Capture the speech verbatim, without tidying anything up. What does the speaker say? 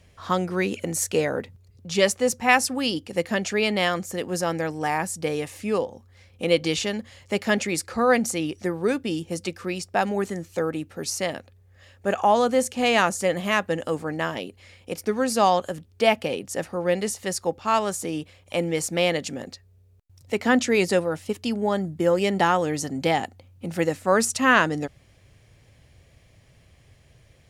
hungry and scared. Just this past week, the country announced that it was on their last day of fuel. In addition, the country's currency, the rupee, has decreased by more than thirty percent. But all of this chaos didn't happen overnight. It's the result of decades of horrendous fiscal policy and mismanagement. The country is over fifty-one billion dollars in debt, and for the first time in the